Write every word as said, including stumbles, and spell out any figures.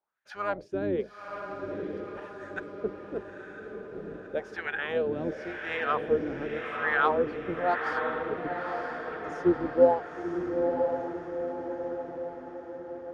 That's what I'm saying. Next to an A O L C D offering one hundred free hours perhaps with the Super Bowl.